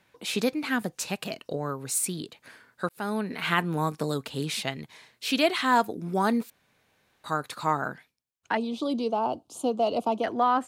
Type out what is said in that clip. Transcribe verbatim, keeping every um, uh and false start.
She didn't have a ticket or receipt. Her phone hadn't logged the location. She did have one parked car. I usually do that so that if I get lost